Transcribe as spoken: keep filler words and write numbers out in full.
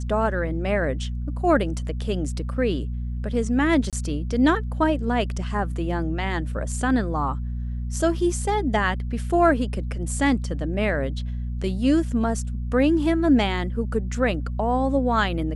daughter in marriage, according to the king's decree, but his majesty did not quite like to have the young man for a son-in-law, so he said that, before he could consent to the marriage, the youth must bring him a man who could drink all the wine in the